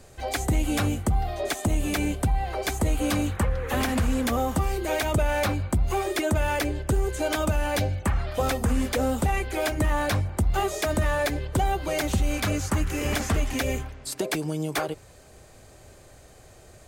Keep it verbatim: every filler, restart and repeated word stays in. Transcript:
Sticky, sticky, sticky. I need more. Wind down your body, hold your body, do to nobody. What we do, that girl naughty, oh so naughty. Love when she gets sticky, sticky. Sticky when your body.